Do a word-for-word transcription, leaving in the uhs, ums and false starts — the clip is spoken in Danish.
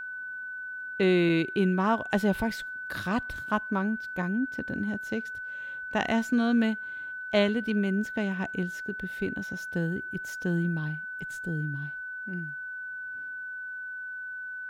øh, en meget, altså jeg har faktisk ret, ret mange gange til den her tekst. Der er sådan noget med, alle de mennesker, jeg har elsket, befinder sig stadig et sted i mig, et sted i mig. Mm.